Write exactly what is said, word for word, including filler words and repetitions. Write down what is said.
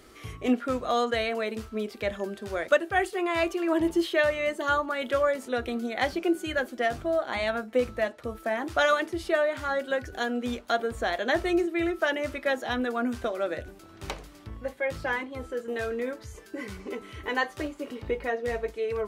in poop all day and waiting for me to get home to work. But the first thing I actually wanted to show you is how my door is looking here. As you can see, that's Deadpool. I am a big Deadpool fan, but I want to show you how it looks on the other side. And I think it's really funny because I'm the one who thought of it. The first sign here says no noobs and that's basically because we have a gamer